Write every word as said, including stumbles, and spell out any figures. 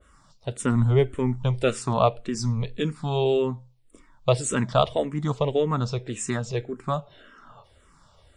hat seinen Höhepunkt, nimmt das so ab diesem Info, was ist ein Klartraum-Video von Roman, das wirklich sehr, sehr gut war.